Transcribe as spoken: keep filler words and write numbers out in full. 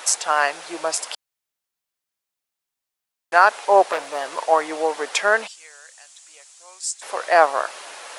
Next time you must keep not open them, or you will return here and be a ghost forever.